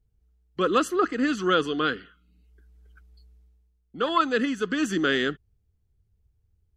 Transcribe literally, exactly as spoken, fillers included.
But let's look at his resume. Knowing that he's a busy man,